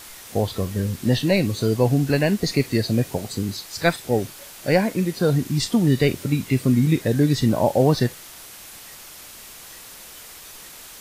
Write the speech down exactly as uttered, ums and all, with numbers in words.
forsker ved Nationalmuseet, hvor hun blandt andet beskæftiger sig med fortidens skriftsprog. Og jeg har inviteret hende i studiet i dag, fordi det for nylig er lykkedes hende at oversætte